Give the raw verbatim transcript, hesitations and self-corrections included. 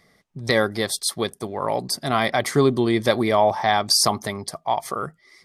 their gifts with the world. And I, I truly believe that we all have something to offer.